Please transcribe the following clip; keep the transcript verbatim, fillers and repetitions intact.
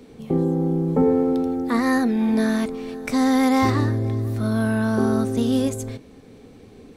I'm not cut out for all these